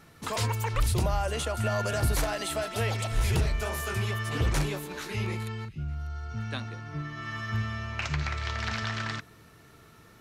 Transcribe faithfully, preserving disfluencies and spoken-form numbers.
Zumal ich auch glaube, dass es einen nicht weit bringt. Direkt aus der Nähe von Klinik. Danke.